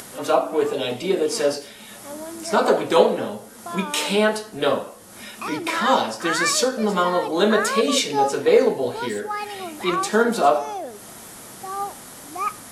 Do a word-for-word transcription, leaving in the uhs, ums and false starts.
comes up with an idea that says, it's not that we don't know, we can't know. Because there's a certain amount of limitation that's available here in terms of